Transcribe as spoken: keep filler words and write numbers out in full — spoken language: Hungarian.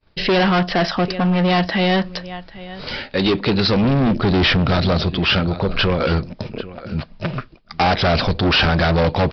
fél hatszázhatvan milliárd helyett. Egyébként ez a mi működésünk átláthatósága kapcsolat, átláthatóságával kapcsolatban